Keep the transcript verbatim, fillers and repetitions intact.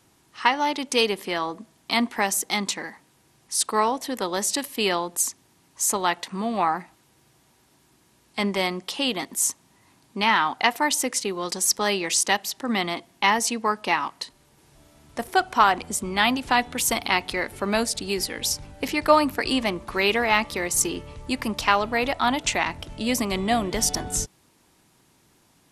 Highlight a data field and press Enter. Scroll through the list of fields, select More, and then Cadence. Now F R sixty will display your steps per minute as you work out. The FootPod is ninety-five percent accurate for most users. If you're going for even greater accuracy, you can calibrate it on a track using a known distance.